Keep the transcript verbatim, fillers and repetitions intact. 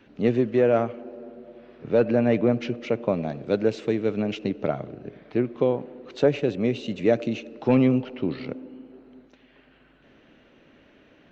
Nie wybiera wedle najgłębszych przekonań, wedle swojej wewnętrznej prawdy, tylko chce się zmieścić w jakiejś koniunkturze.